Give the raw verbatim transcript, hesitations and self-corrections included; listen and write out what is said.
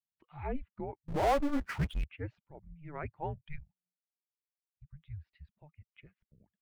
I've got rather a tricky chess problem here I can't do. He produced his pocket chessboard